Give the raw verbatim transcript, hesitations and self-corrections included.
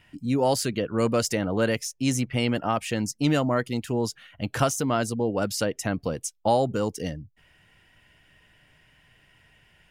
You also get robust analytics, easy payment options, email marketing tools, and customizable website templates, all built in.